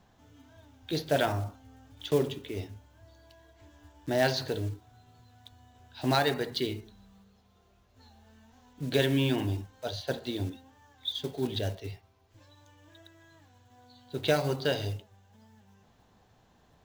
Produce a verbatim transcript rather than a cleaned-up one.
किस तरह छोड़ चुके हैं। मैं अर्ज़ करूं, हमारे बच्चे गर्मियों में और सर्दियों में स्कूल जाते हैं तो क्या होता है,